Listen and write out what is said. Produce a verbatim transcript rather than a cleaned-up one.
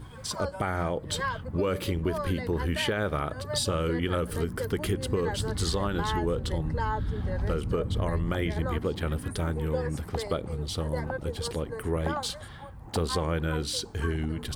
about working with people who share that. So, you know, for the, the kids' books, the designers who worked on those books are amazing people, like Jennifer Daniel and Nicholas Beckman and so on. They're just like great designers who just